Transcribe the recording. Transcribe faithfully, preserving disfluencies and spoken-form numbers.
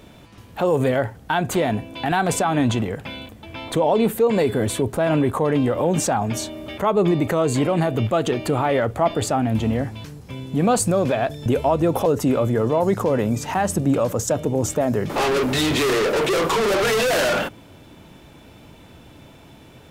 Hello there, I'm Tien, and I'm a sound engineer. To all you filmmakers who plan on recording your own sounds, probably because you don't have the budget to hire a proper sound engineer, you must know that the audio quality of your raw recordings has to be of acceptable standard. I'm a D J. Okay, cool, right here.